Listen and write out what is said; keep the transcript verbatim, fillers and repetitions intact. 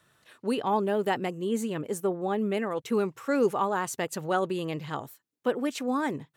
We all know that magnesium is the one mineral to improve all aspects of well-being and health. But which one?